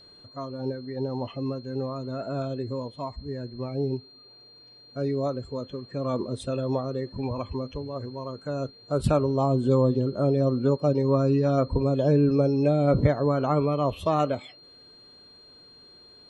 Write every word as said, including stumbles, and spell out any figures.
على نبينا محمد وعلى آله وصحبه أجمعين. أيها الإخوة الكرام، السلام عليكم ورحمة الله وبركاته. أسأل الله عز وجل أن يرزقني وإياكم العلم النافع والعمل الصالح.